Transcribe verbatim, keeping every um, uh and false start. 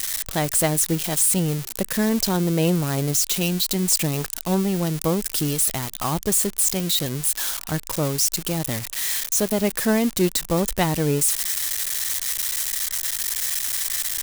complex as we have seen, the current on the main line is changed in strength only when both keys at opposite stations are close together, so that a current due to both batteries